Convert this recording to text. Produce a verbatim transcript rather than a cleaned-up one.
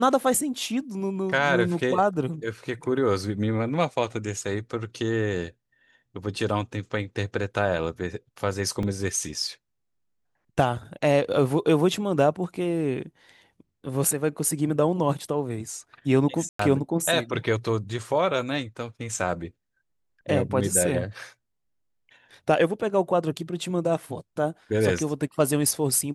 nada faz sentido no, no, Cara, no- eu no fiquei, quadro. eu fiquei curioso. Me manda uma foto desse aí, porque eu vou tirar um tempo pra interpretar ela, ver- fazer isso como exercício. Tá, é, eu vou, eu vou te mandar porque você vai conseguir me dar um norte, talvez. E eu não, Quem co- que eu não sabe? É, consigo. porque eu tô de fora, né? Então, quem sabe? Tem É, alguma pode ser. ideia? Tá, eu vou pegar o quadro aqui pra te mandar a foto, tá? Só que eu Beleza. vou ter que fazer um esforcinho